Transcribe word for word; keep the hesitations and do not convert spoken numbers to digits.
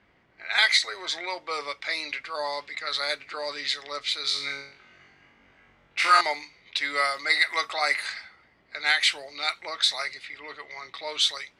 It actually was a little bit of a pain to draw because I had to draw these ellipses and trim them to uh, make it look like an actual nut looks like if you look at one closely.